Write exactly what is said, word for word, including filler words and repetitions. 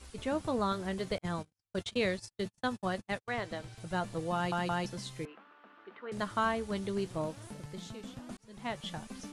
He drove along under the elms, which here stood somewhat at random about the wide street, between the high windowy bulks of the shoe shops and hat shops.